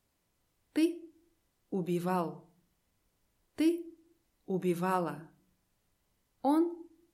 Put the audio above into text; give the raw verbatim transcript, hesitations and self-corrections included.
Ты убивал. Ты убивала. Он